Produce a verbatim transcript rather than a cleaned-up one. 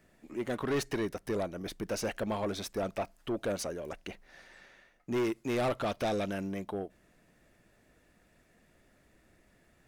ikään kuin ristiriitatilanne, missä pitäisi ehkä mahdollisesti antaa tukensa jollekin, niin, niin alkaa tällainen niin kuin